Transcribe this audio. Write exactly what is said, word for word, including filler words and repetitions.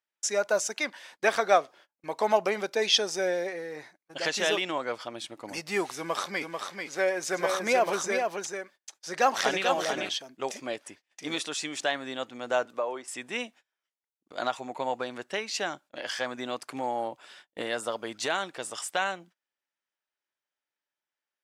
תעשיית העסקים. דרך אגב, מקום ארבעים ותשע זה... אחרי שעלינו אגב חמש מקומות. בדיוק, זה מחמיא. זה מחמיא. זה מחמיא, אבל זה... זה גם חלק מהשם. לא הוחמאתי. אם יש שלושים ושתיים מדינות במדד ב-או אי סי די, אנחנו מקום ארבעים ותשע, אחרי מדינות כמו אזרבייג'אן, קזחסטן.